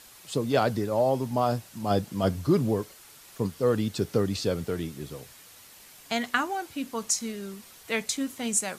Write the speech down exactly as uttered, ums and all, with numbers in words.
so yeah, I did all of my, my, my good work from thirty to thirty-seven, thirty-eight years old. And I want people to, there are two things that